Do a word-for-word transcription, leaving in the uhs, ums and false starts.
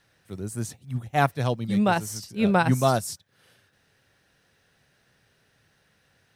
for this. This you have to help me make you must. this. This is, uh, you must. You must.